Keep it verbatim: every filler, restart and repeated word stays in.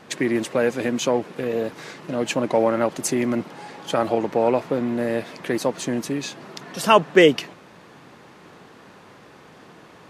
Experienced player for him, so uh, you know, I just want to go on and help the team and try and hold the ball up and uh, create opportunities. Just how big